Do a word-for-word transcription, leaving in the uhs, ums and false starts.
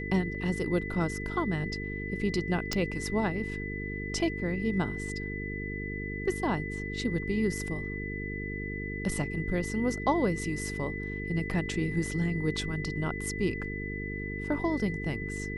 and as it would cause comment if he did not take his wife, take her he must. Besides, she would be useful. A second person was always useful in a country whose language one did not speak, for holding things,